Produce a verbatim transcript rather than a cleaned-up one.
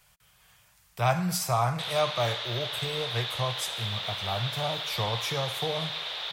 Dann sang er bei O K Records in Atlanta, Georgia vor